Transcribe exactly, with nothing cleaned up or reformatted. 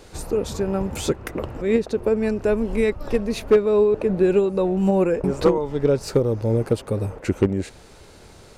Strasznie nam przykro. Jeszcze pamiętam, jak kiedyś śpiewał, kiedy runął mury. Nie zdołał wygrać z chorobą, jaka szkoda. Czy koniecznie